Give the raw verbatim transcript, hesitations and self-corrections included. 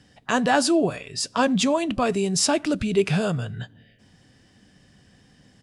And as always, I'm joined by the encyclopedic Herman.